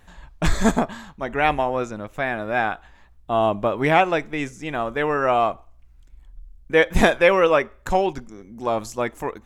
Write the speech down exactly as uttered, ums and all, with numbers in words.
My grandma wasn't a fan of that. Uh, but we had like these, you know, they were uh, they they were like cold gloves, like for